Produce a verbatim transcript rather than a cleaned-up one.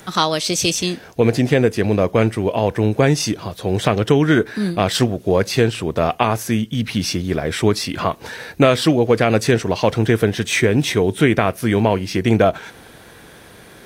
好，我是谢欣。我们今天的节目呢，关注澳中关系哈，从上个周日啊，十五国签署的 R C E P 协议来说起哈。那十五个国家呢签署了号称这份是全球最大自由贸易协定的